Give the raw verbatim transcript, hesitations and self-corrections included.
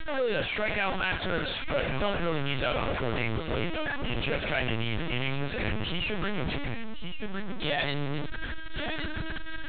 really a strikeout maximus, but you don't really need that on full game plate. You just kind of need innings, and he should bring them to you. He should bring them to you. Yeah, and